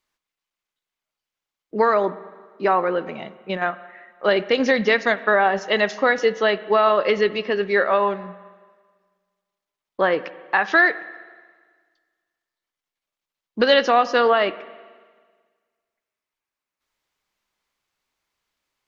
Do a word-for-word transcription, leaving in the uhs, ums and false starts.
world y'all were living in, you know? Like things are different for us. And of course it's like, well, is it because of your own like effort? But then it's also like